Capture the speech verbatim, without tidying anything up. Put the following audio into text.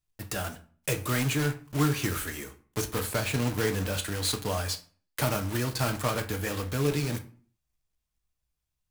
Done. At Grainger, we're here for you with professional-grade industrial supplies. Count on real-time product availability and